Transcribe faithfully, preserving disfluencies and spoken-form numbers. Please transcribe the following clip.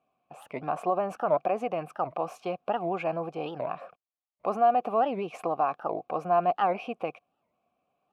keď má Slovensko na prezidentskom poste prvú ženu v dejinách. Poznáme tvorivých Slovákov, poznáme architekt.